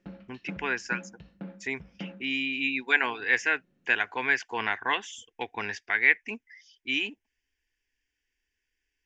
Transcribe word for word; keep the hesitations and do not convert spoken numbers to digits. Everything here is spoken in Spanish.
un tipo de salsa, sí. Y, y bueno, esa te la comes con arroz o con espagueti y